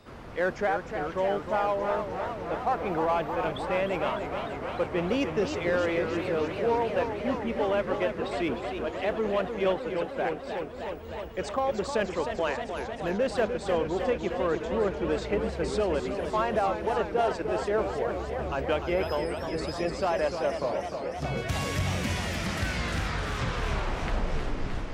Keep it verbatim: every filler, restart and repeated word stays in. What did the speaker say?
Air traffic control tower, the parking garage that I'm standing on. But beneath this area is a world that few people ever get to see, but everyone feels its effects. It's called the Central Plant, and in this episode, we'll take you for a tour through this hidden facility to find out what it does at this airport. I'm Doug Yakel. This is Inside S F O.